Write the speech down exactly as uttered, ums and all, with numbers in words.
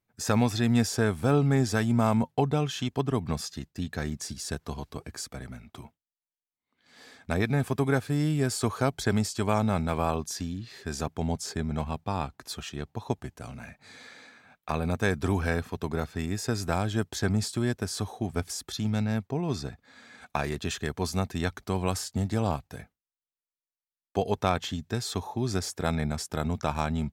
Samozřejmě se velmi zajímám o další podrobnosti týkající se tohoto experimentu. Na jedné fotografii je socha přemisťována na válcích za pomoci mnoha pák, což je pochopitelné. Ale na té druhé fotografii se zdá, že přemisťujete sochu ve vzpřímené poloze a je těžké poznat, jak to vlastně děláte. Pootáčíte sochu ze strany na stranu taháním